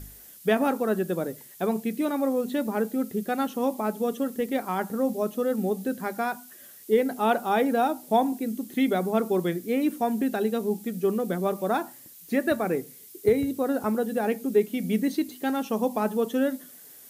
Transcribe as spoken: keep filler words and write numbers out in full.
ব্যবহার করা যেতে পারে। এবং তৃতীয় নম্বর বলছে ভারতীয় ঠিকানা সহ পাঁচ বছর থেকে আঠেরো বছরের মধ্যে থাকা এনআরআইরা ফর্ম কিন্তু থ্রি ব্যবহার করবেন। এই ফর্মটি তালিকাভুক্তির জন্য ব্যবহার করা যেতে পারে। এই পরে আমরা যদি আরেকটু দেখি, বিদেশি ঠিকানা সহ পাঁচ বছরের